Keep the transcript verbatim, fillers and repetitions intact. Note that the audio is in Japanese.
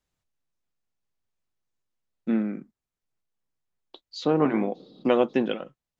うん。そういうのにも繋がってんじゃない？